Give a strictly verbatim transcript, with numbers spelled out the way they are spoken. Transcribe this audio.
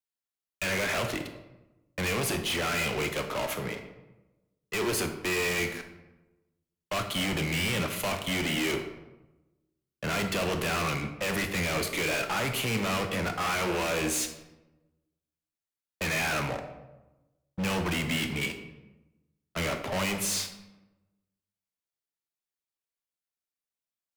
and I got healthy. And it was a giant wake-up call for me. It was a big fuck you to me and a fuck you to you. And I doubled down on everything I was good at. I came out and I was an animal. Nobody beat me. I got points.